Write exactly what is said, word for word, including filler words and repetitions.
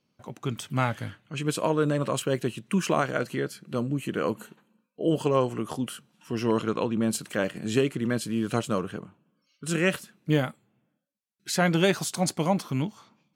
op kunt maken. Als je met z'n allen in Nederland afspreekt dat je toeslagen uitkeert, dan moet je er ook ongelooflijk goed voor zorgen dat al die mensen het krijgen. En zeker die mensen die het hardst nodig hebben. Het is recht. Ja. Zijn de regels transparant genoeg?